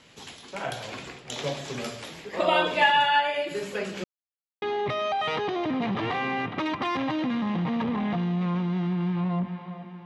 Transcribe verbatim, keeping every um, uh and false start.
Come on, guys. This thing.